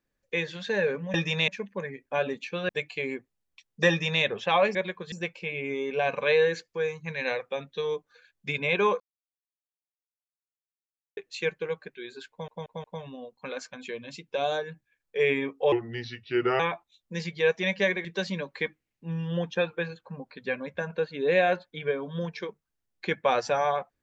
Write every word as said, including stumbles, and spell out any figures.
Eso se debe mucho al dinero, por, ej- al hecho de, de que del dinero, ¿sabes? Darle cosas de que las redes pueden generar tanto dinero, cierto lo que tú dices con, con, con- como con las canciones y tal, eh, o Ni siquiera, ni siquiera tiene que agregar, sino que muchas veces como que ya no hay tantas ideas y veo mucho que pasa